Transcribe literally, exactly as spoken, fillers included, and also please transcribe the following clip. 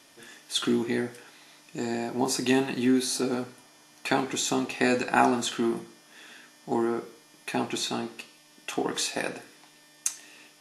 screw here. Uh, once again, use a countersunk head Allen screw or a countersunk Torx head.